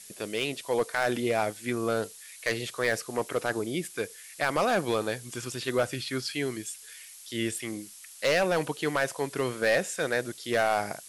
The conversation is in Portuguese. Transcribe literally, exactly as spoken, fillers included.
também, de colocar ali a vilã que a gente conhece como uma protagonista, é a Malévola, né? Não sei se você chegou a assistir os filmes. Que, assim, ela é um pouquinho mais controversa, né, do que a,